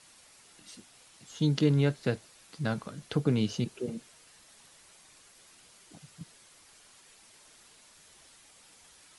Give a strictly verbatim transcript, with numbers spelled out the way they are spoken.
し真剣にやってたやつってなんか、特に真剣に。